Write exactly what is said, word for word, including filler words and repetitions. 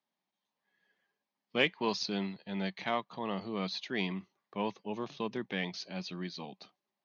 Lake Wilson and the Kaukonahua Stream both overflowed their banks as a result.